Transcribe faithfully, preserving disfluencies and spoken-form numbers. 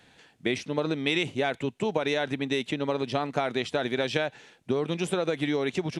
beş numaralı Merih yer tuttu. Bariyer dibinde iki numaralı Can kardeşler viraja dördüncü sırada giriyor. iki buçuk